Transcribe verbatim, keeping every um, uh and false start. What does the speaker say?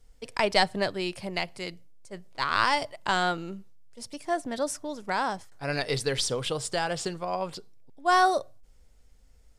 like I definitely connected to that. Um, just because middle school's rough. I don't know. Is there social status involved? Well,